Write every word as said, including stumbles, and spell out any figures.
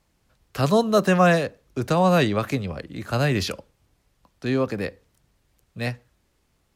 頼んだ手前歌わないわけにはいかないでしょう。というわけでね、